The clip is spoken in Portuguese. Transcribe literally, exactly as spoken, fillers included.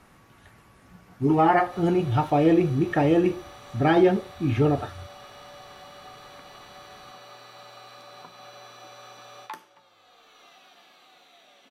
Luara, Anne, Rafaele, Micaele, Brian e Jonathan.